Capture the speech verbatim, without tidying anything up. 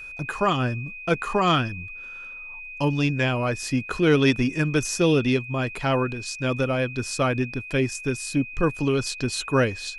A crime, a crime. Only now I see clearly the imbecility of my cowardice, now that I have decided to face this superfluous disgrace.